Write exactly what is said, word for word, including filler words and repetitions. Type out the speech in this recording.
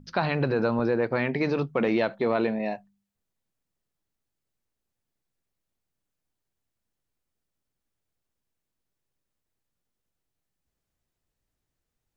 उसका हिंट दे दो मुझे, देखो हिंट की जरूरत पड़ेगी आपके वाले में यार।